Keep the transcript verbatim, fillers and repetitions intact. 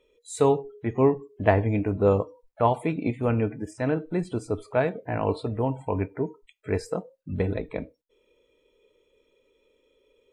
So before diving into the topic, if you are new to this channel, please do subscribe and also don't forget to press the bell icon.